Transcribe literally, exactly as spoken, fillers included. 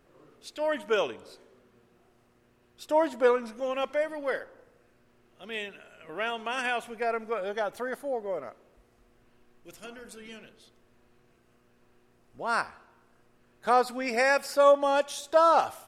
Storage buildings. Storage buildings are going up everywhere. I mean, around my house, we got them. Go, we got three or four going up with hundreds of units. Why? Because we have so much stuff.